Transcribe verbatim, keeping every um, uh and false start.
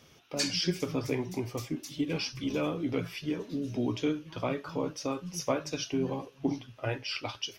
Beim Schiffe-Versenken verfügt jeder Spieler über vier U-Boote, drei Kreuzer, zwei Zerstörer und ein Schlachtschiff.